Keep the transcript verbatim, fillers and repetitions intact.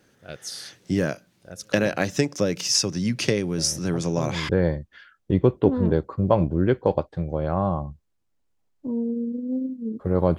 That's yeah. That's cool. And I, I think like so the U K was 네, there was a lot of 샀었는데 이것도 근데 음. 금방 물릴 것 같은 거야. 음. 그래가지고